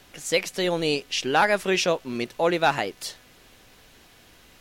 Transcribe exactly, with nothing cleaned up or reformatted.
sechster Juni, Schlagerfrühschoppen mit Oliver Heid.